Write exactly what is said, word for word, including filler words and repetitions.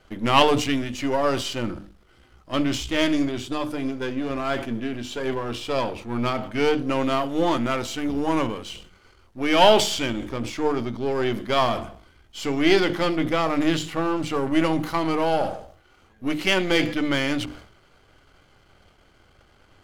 acknowledging that you are a sinner, understanding there's nothing that you and I can do to save ourselves. We're not good, no, not one, not a single one of us. We all sin and come short of the glory of God. So we either come to God on his terms or we don't come at all. We can't make demands.